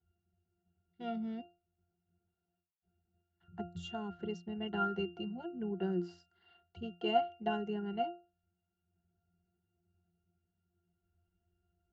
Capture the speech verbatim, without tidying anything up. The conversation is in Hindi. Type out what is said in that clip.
हुँ, हुँ। अच्छा, फिर इसमें मैं डाल देती हूँ नूडल्स। ठीक है, डाल दिया मैंने।